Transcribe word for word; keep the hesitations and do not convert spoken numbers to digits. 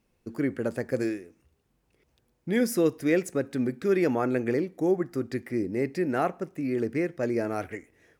குறிப்பிடத்தக்கது. New south Wales மற்றும் Victoria மாநிலங்களில் கோவிட் தொற்றுக்கு நேற்று நாற்பத்தி ஏழு பேர் பலியானார்கள்.